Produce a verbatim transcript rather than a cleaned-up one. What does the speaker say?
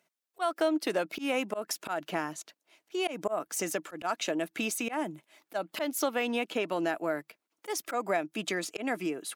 Welcome to the P A Books Podcast. P A Books is a production of P C N, the Pennsylvania Cable Network. This program features interviews